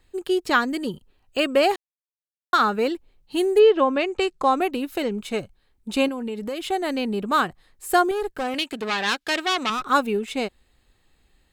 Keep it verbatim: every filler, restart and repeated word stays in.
ચાંદ કી ચાંદની એ બે હજાર માં આવેલ હિન્દી રોમેન્ટિક કોમેડી ફિલ્મ છે, જેનું નિર્દેશન અને નિર્માણ સમીર કર્ણિક દ્વારા કરવામાં આવ્યું છે.